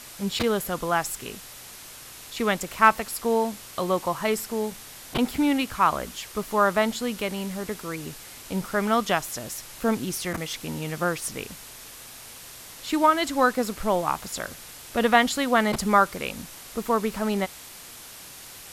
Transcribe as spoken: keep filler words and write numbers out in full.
and Sheila Sobolewski. She went to Catholic school, a local high school, and community college before eventually getting her degree in criminal justice from Eastern Michigan University. She wanted to work as a parole officer, but eventually went into marketing before becoming